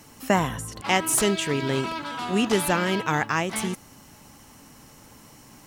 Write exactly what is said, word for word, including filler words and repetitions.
fast. At CenturyLink, we design our I T